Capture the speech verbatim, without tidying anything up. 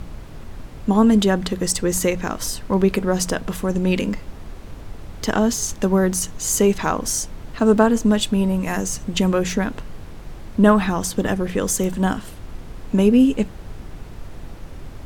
Mom and Jeb took us to a safe house, where we could rest up before the meeting. To us, the words safe house have about as much meaning as jumbo shrimp. No house would ever feel safe enough. Maybe if